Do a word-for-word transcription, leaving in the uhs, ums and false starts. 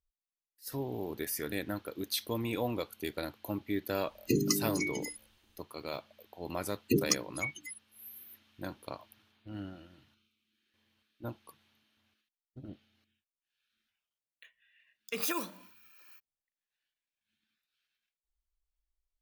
そうですよね。なんか打ち込み音楽というか、なんかコンピューターサウンドとかがこう混ざったような、なんか、うん、なんか、うん、え、でも、